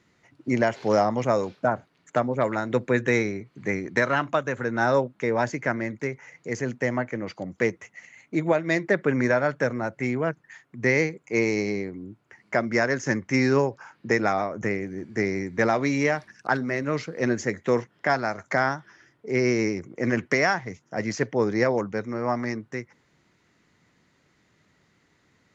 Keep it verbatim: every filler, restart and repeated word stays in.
y las podamos adoptar. Estamos hablando pues de, de, de rampas de frenado, que básicamente es el tema que nos compete. Igualmente, pues mirar alternativas de eh, cambiar el sentido de la, de, de, de la vía, al menos en el sector Calarcá, eh, en el peaje. Allí se podría volver nuevamente